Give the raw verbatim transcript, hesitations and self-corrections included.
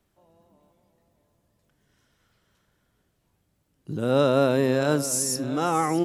لا يسمعون